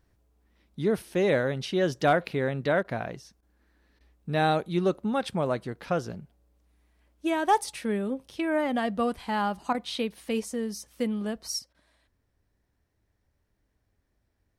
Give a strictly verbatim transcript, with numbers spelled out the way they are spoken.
You're fair, and she has dark hair and dark eyes. Now, you look much more like your cousin. Yeah, that's true. Kira and I both have heart-shaped faces, thin lips.